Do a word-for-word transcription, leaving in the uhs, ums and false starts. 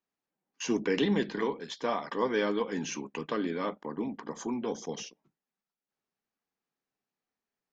Su perímetro está rodeado en su totalidad por un profundo foso.